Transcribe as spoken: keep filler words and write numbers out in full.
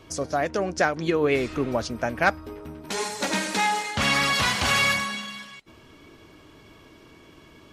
สดสายตรงจาก วี โอ เอ กรุงวอชิงตันครับ